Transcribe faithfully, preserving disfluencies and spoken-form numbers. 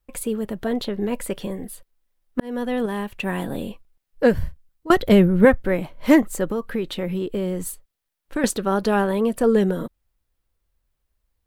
taxi with a bunch of Mexicans. My mother laughed dryly. Ugh, what a reprehensible creature he is. First of all, darling, it's a limo.